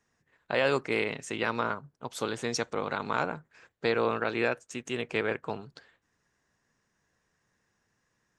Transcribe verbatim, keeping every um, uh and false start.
Hay algo que se llama obsolescencia programada, pero en realidad sí tiene que ver con